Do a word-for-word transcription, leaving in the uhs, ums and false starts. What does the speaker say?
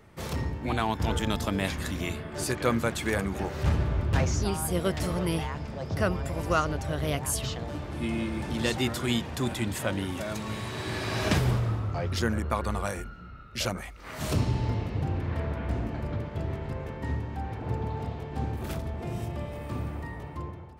On a entendu notre mère crier. Cet homme va tuer à nouveau. Il s'est retourné, comme pour voir notre réaction. Et il a détruit toute une famille. Je ne lui pardonnerai jamais.